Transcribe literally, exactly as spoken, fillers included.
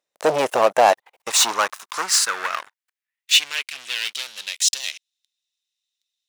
Then he thought that, if she liked the place so well, she might come there again the next day.